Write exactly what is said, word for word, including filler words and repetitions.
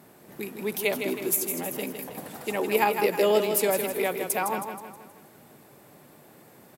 we, we can't beat this team. I think, you know, we have the ability to. I think we have the talent.